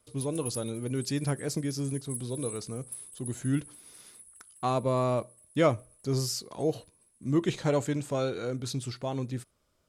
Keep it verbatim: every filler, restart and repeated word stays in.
Besonderes sein. Wenn du jetzt jeden Tag essen gehst, ist es nichts mehr Besonderes, ne? So gefühlt. Aber ja, das ist auch Möglichkeit auf jeden Fall, ein bisschen zu sparen und die